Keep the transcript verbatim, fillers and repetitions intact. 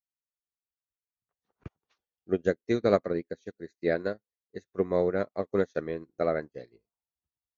L'objectiu de la predicació cristiana és promoure el coneixement de l'Evangeli.